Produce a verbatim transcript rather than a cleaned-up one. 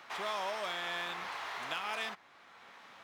Throw and not in.